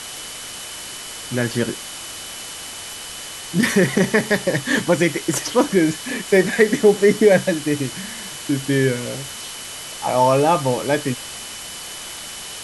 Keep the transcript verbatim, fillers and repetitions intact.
L'Algérie. Bon, ça a été- je pense que ça n'a pas été mon pays, voilà, c'était, c'était, euh, alors là, bon, là, t'es